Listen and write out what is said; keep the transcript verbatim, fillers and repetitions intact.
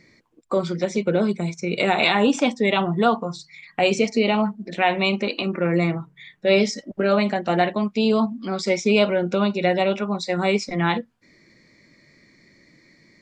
consultas psicológicas, estoy- eh, ahí sí estuviéramos locos, ahí sí estuviéramos realmente en problemas. Entonces, bro, me encantó hablar contigo. No sé si de pronto me quieras dar otro consejo adicional.